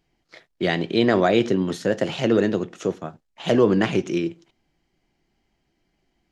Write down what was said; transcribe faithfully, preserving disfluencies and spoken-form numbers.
يعني ايه نوعية المسلسلات الحلوة اللي انت كنت بتشوفها؟ حلوة من ناحية ايه؟